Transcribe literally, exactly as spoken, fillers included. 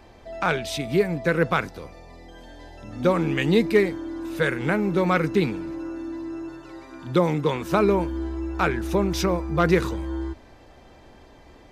al siguiente reparto: Don Meñique, Fernando Martín; Don Gonzalo, Alfonso Vallejo;